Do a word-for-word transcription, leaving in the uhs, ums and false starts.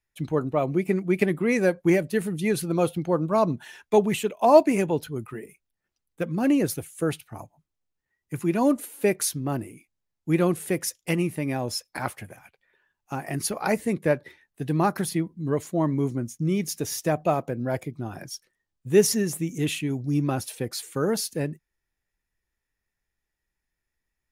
important problem. We can we can agree that we have different views of the most important problem, but we should all be able to agree that money is the first problem. If we don't fix money, we don't fix anything else after that. Uh, and so I think that the democracy reform movement needs to step up and recognize this is the issue we must fix first. And